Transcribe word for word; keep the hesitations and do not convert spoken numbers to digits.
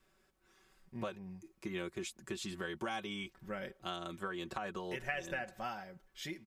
but mm-hmm. you know, because because she's very bratty, right? Um, very entitled. It has and, that vibe. She